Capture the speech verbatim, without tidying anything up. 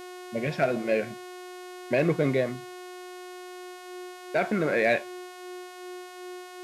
ما جاش على دماغي مع انه كان جامد. تعرف ان يعني